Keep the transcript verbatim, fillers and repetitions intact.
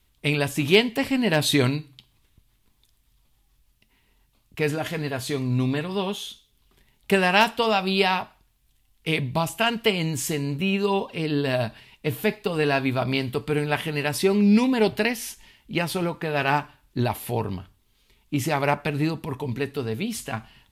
En la siguiente generación, que es la generación número dos, quedará todavía eh, bastante encendido el uh, efecto del avivamiento, pero en la generación número tres ya solo quedará la forma y se habrá perdido por completo de vista